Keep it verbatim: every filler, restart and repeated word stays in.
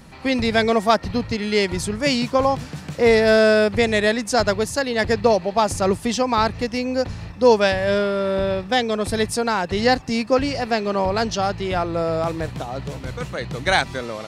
Quindi vengono fatti tutti i rilievi sul veicolo e eh, viene realizzata questa linea che dopo passa all'ufficio marketing, dove eh, vengono selezionati gli articoli e vengono lanciati al, al mercato. Perfetto, grazie allora.